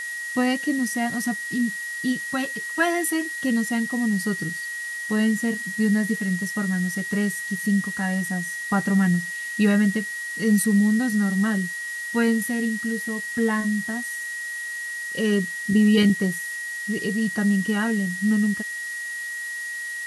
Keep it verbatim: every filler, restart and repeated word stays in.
Puede que no sean, o sea, y, y puede, puede ser que no sean como nosotros. Pueden ser de unas diferentes formas, no sé, tres, qui- cinco cabezas, cuatro manos. Y obviamente en su mundo es normal. Pueden ser incluso plantas eh, vivientes y, y también que hablen. Uno nunca